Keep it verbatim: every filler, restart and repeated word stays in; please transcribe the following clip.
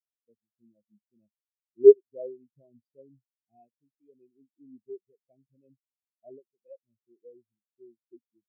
doesn't seem like he's going to let it go anytime soon. Uh, I mean, in, in your book, Jack Duncan, and I looked at that and I thought, well, he's an experienced feature